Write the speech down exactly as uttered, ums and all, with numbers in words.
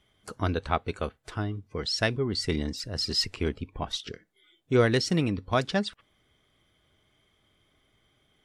on the topic of time for cyber resilience as a security posture. You are listening in the podcast